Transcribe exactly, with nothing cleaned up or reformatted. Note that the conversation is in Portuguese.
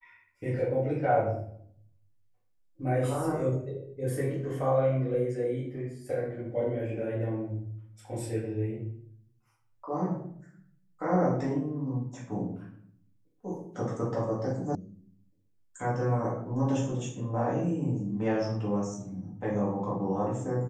fica complicado. Mas Ah, eu, eu sei que tu fala inglês aí, tu, será que tu não pode me ajudar e dar um- uns conselhos aí? claro. Cara, tem, tipo, pô, tanto que eu tava até conversando. Cada, uma das coisas que mais me ajudou, assim, a pegar o vocabulário foi